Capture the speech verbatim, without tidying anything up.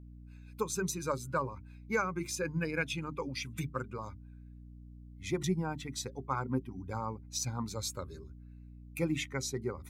To jsem si zas dala. Já bych se nejradši na to už vyprdla. Žebřiňáček se o pár metrů dál sám zastavil. Keliška seděla v